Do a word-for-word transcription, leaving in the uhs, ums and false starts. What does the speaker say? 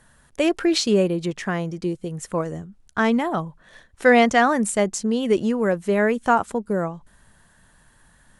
They appreciated your trying to do things for them. I know, for Aunt Ellen said to me that you were a very thoughtful girl.